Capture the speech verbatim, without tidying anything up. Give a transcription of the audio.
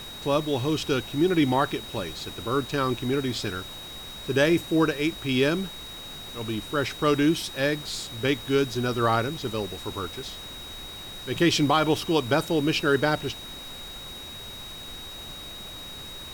Club will host a community marketplace at the Birdtown Community Center today, four to eight p m There'll be fresh produce, eggs, baked goods, and other items available for purchase. Vacation Bible School at Bethel Missionary Baptist